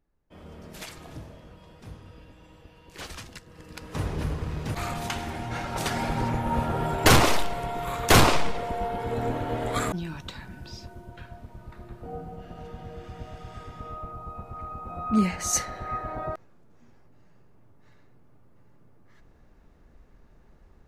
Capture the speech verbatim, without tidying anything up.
Your terms. Yes.